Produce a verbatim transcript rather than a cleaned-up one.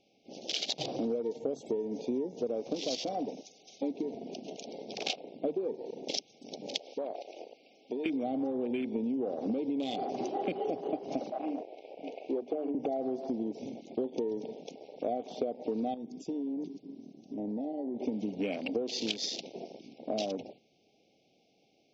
and rather frustrating to you, but I think I found him. Thank you. I did. But, believe me, I'm more relieved than you are. Maybe not. You're turning Bibles to the book of Acts chapter nineteen, and now we can begin. Verses uh,